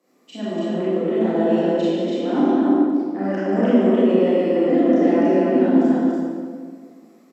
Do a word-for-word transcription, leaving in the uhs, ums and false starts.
சின்ன கொஞ்சம் மூடி போட்டு நல்லா வேக வச்சு எடுத்துக்கலாம். நம்ம இதுக்கு மூடி போட்டு வேக வைக்கும் பொழுது நமக்கு தேவையான